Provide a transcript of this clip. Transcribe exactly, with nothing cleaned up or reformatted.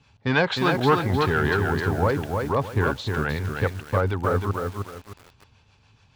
An excellent, An excellent working, working terrier was the white, white rough-haired strain kept by the Reverend